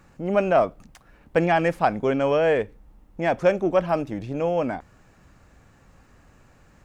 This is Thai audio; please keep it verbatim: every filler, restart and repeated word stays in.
นี่มันแบบเป็นงานในฝันกูเลยนะเว้ยเนี่ยเพื่อนกูก็ทำอยู่ที่นู่นอ่ะ